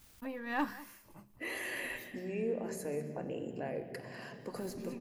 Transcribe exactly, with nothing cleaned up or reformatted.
Are you real? You are so funny, like, because